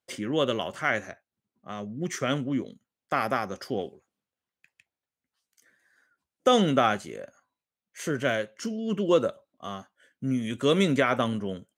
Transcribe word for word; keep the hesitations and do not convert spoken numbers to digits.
体弱的老太太啊，无权无勇，大大的错误了。邓大姐是在诸多的啊女革命家当中